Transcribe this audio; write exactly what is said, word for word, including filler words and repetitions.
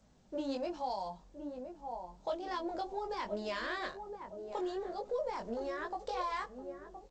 ดีไม่พอดีไม่พอคนที่แล้วมึงก็พูดแบบเนี้ยคนนี้มึงก็พูดแบบเนี้ยก็แก